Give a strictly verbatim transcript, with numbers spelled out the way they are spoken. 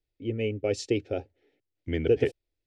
you mean by steeper? I mean the, the pit.